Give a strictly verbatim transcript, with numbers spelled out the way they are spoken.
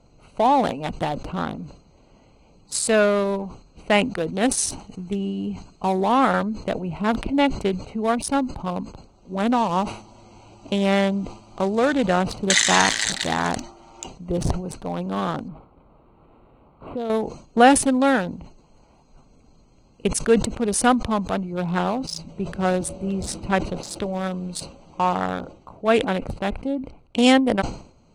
falling at that time. So thank goodness the alarm that we have connected to our sump pump went off and alerted us to the fact that this was going on. So, lesson learned. It's good to put a sump pump under your house because these types of storms are quite unexpected, and in a